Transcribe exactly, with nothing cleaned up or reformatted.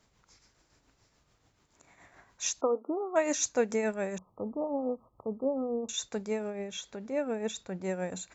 Что делаешь, что делаешь, что делаешь, что делаешь, что делаешь, что делаешь, что делаешь.